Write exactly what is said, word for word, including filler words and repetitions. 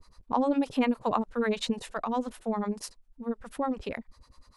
All the mechanical operations for all the forms were performed here.